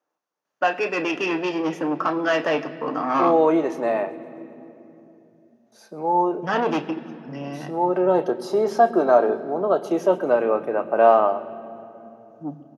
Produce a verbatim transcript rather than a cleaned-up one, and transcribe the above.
だけでできるビジネスも考えたいところだな。おー、いいですね。スモール何できるんですかね。スモールライト、小さくなるものが小さくなるわけだから、うん、